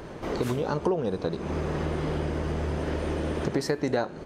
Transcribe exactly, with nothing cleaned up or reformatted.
Kayak bunyi angklung ya tadi. Tapi saya tidak